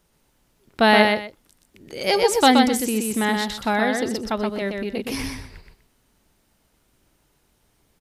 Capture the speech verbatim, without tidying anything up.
But it, it was, was fun, fun to see smashed cars. It was, it was probably therapeutic. therapeutic.